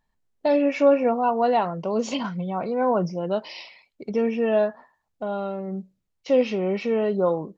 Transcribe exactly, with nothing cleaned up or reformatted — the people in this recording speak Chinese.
但是说实话，我两个都想要，因为我觉得，也就是，嗯，确实是有